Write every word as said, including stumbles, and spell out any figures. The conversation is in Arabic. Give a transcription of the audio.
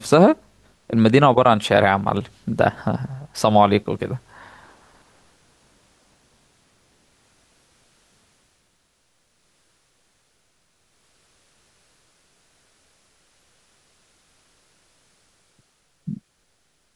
نفسها. المدينة عبارة عن شارع يا معلم ده. سلام عليكم كده.